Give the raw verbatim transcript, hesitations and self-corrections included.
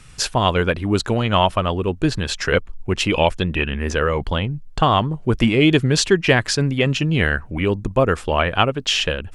his father that he was going off on a little business trip, which he often did in his aeroplane. Tom, with the aid of Mister Jackson the engineer, wheeled the Butterfly out of its shed.